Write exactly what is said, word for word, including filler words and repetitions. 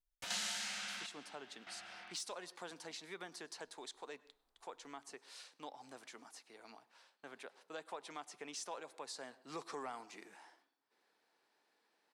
Artificial intelligence. He started his presentation. Have you ever been to a TED Talk? It's quite, they, quite dramatic. Not, I'm never dramatic here, am I? Never, but they're quite dramatic. And he started off by saying, look around you.